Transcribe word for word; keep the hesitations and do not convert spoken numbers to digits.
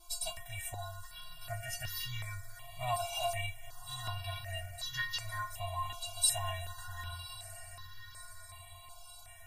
typically formed from just a few rather heavy, elongated limbs stretching out far to the side of the crane.